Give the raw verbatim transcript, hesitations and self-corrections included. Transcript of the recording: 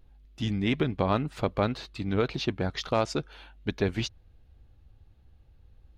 Die Nebenbahn verband die nördliche Bergstraße mit der wichtigen